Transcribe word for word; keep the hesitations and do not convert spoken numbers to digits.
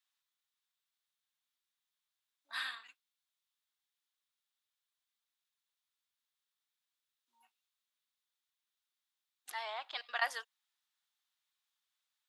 Uhum. É, aqui no Brasil